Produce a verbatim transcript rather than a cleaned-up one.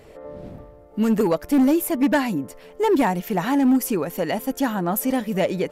منذ وقت ليس ببعيد لم يعرف العالم سوى ثلاثة عناصر غذائية